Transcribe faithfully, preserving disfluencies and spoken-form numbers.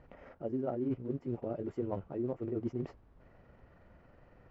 Aziz Ali, Wen Jinghua, and Lucien Wang. Are you not familiar with these names?